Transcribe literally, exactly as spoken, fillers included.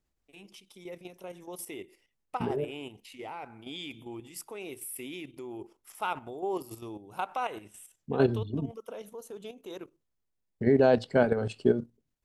gente que ia vir atrás de você. Boa. Parente, amigo, desconhecido, famoso. Rapaz, era todo Imagina. mundo atrás de você o dia inteiro. Verdade, cara. Eu acho que eu